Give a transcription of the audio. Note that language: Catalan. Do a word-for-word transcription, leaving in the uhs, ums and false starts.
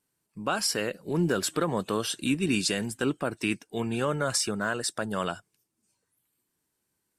Va ser un dels promotors i dirigents del partit Unió Nacional Espanyola.